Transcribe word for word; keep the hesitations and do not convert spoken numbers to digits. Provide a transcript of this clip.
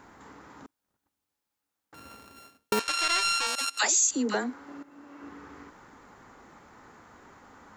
Спасибо.